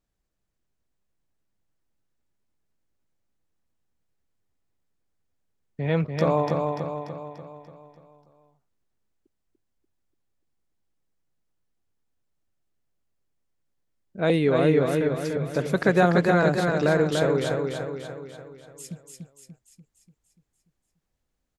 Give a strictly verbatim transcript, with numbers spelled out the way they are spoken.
فهمت اه. ايوه ايوه فهمت فهمت الفكره دي على فكره شكلها روشه قوي يعني.